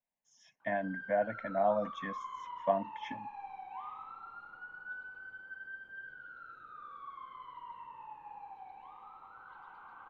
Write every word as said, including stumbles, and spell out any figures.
and Vaticanologist's function.